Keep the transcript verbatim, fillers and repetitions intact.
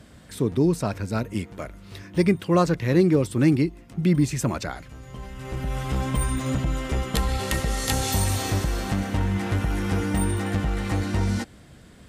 एक सौ दो सात हजार एक पर। लेकिन थोड़ा सा ठहरेंगे और सुनेंगे बीबीसी समाचार।